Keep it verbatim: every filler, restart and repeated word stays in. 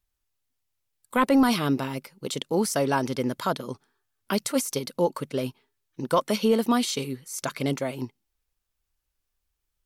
Grabbing my handbag, which had also landed in the puddle, I twisted awkwardly and got the heel of my shoe stuck in a drain.